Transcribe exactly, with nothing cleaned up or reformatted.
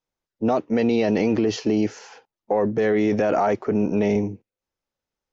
Not many an English leaf or berry that I couldn't name.